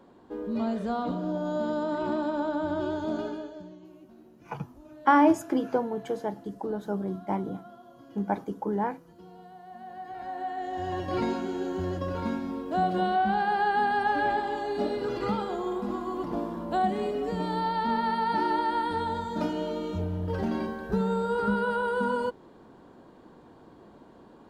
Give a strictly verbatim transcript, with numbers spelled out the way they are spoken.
Ha escrito muchos artículos sobre Italia, en particular